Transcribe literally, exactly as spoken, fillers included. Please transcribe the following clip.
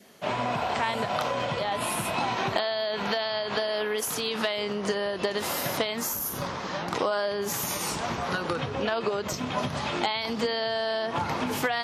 Kind of, yes. Uh, the the receive and uh, the defense was no good. No good, and uh, France.